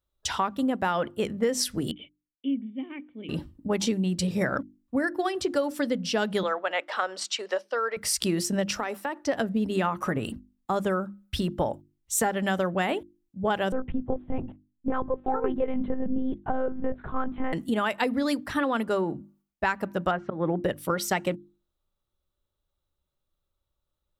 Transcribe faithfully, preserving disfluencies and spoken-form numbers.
talking about it this week. Exactly what you need to hear. We're going to go for the jugular when it comes to the third excuse in the trifecta of mediocrity. Other people. Said another way, what other people think. Now, before we get into the meat of this content, you know, I, I really kind of want to go back up the bus a little bit for a second.